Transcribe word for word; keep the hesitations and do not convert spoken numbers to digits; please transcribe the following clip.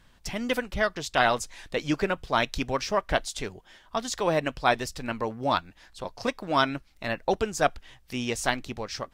ten different character styles that you can apply keyboard shortcuts to. I'll just go ahead and apply this to number one. So I'll click one, and it opens up the assigned keyboard shortcut.